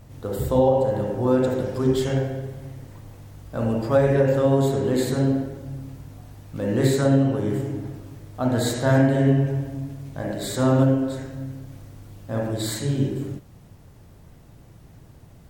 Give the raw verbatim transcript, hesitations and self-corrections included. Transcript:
the thought and the word of the preacher, and we pray that those who listen may listen with understanding and discernment and receive